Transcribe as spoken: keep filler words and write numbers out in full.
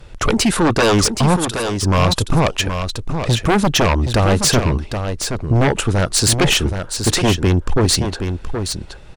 Twenty-four days after Ma's departure, his brother John died suddenly, not without suspicion that he had been poisoned.